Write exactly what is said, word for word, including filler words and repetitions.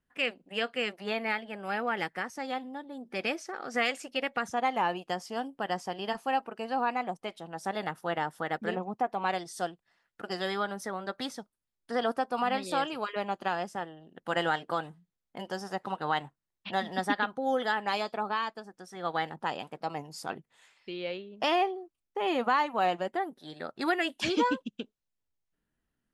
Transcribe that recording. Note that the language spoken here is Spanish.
Que vio que viene alguien nuevo a la casa y a él no le interesa. O sea, él si quiere pasar a la habitación para salir afuera, porque ellos van a los techos, no salen afuera, afuera, pero les Sí. gusta tomar el sol, porque yo vivo en un segundo piso. Entonces les gusta tomar el Ay, sol y eso. vuelven otra vez al, por el balcón. Entonces es como que, bueno, no, no sacan pulgas, no hay otros gatos, entonces digo, bueno, está bien, que tomen sol. Sí, ahí. Él, sí, va y vuelve, tranquilo. Y bueno, y Kira